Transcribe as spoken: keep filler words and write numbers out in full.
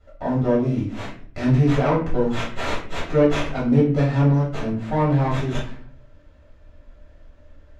on the Lea, and his outposts stretched amid the hamlet and farmhouses